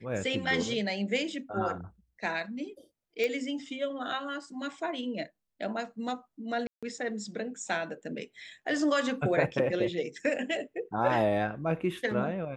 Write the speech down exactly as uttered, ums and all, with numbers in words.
Ué, Você que doido. imagina, em vez de pôr Ah, carne, eles enfiam lá uma farinha. É uma, uma, uma linguiça esbranquiçada também. Eles não gostam de cor aqui, pelo jeito. ah, é. Mas que Chama. estranho.